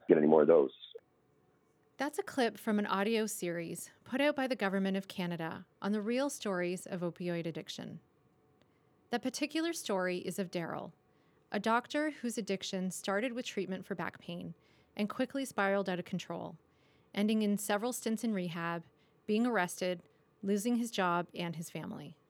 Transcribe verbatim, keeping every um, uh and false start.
get any more of those. That's a clip from an audio series put out by the Government of Canada on the real stories of opioid addiction. That particular story is of Daryl, a doctor whose addiction started with treatment for back pain and quickly spiraled out of control, ending in several stints in rehab, being arrested, losing his job and his family.